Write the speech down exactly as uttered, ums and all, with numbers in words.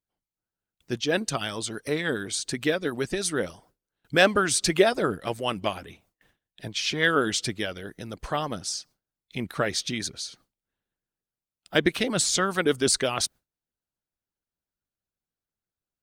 The Gentiles are heirs together with Israel, members together of one body, and sharers together in the promise in Christ Jesus. I became a servant of this gospel